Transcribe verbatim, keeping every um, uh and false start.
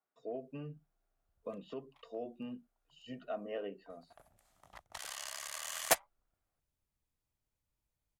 Tropen und Subtropen Südamerikas.